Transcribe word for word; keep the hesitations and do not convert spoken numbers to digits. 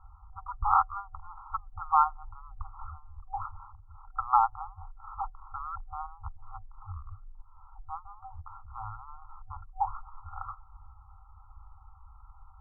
The department is subdivided into three offices: a luggage section and section, and an exchange and office.